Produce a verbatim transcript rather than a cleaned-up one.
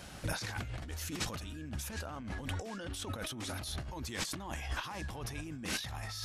Das kann mit viel Protein, fettarm und ohne Zuckerzusatz. Und jetzt neu, High Protein Milchreis.